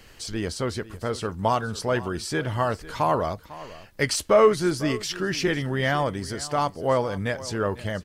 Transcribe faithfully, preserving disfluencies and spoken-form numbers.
Associate Professor of Modern Slavery, Siddharth Kara, exposes the excruciating realities that Stop Oil and Net Zero campaigns